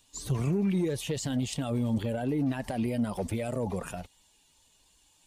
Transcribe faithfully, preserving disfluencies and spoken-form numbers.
სრულიად შესანიშნავი მომღერალი ნატალია ნაყოფია, როგორ ხარ?